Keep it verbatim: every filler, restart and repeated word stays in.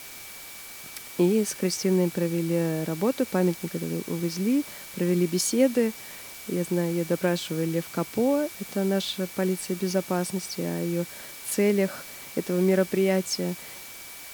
И с Кристиной провели работу, памятник увезли, провели беседы. Я знаю, ее допрашивали Лев Капо, это наша полиция безопасности, о ее целях этого мероприятия.